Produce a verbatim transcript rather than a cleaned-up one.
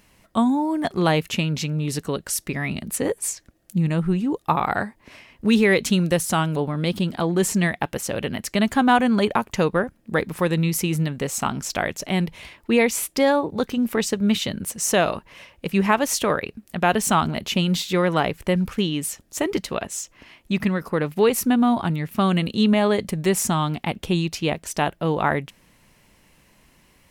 own life-changing musical experiences. You know who you are. We here at Team This Song, well, we're making a listener episode, and it's going to come out in late October, right before the new season of This Song starts. And we are still looking for submissions. So if you have a story about a song that changed your life, then please send it to us. You can record a voice memo on your phone and email it to thissong at kutx dot org.